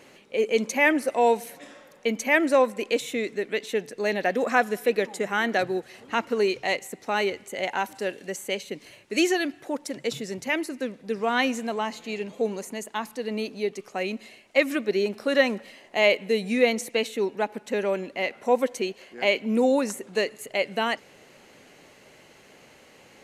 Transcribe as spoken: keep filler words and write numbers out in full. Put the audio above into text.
In terms of In terms of the issue that Richard Leonard, I don't have the figure to hand. I will happily uh, supply it uh, after this session. But these are important issues. In terms of the, the rise in the last year in homelessness after an eight-year decline, everybody, including uh, the U N Special Rapporteur on uh, Poverty, yeah. uh, knows that uh, that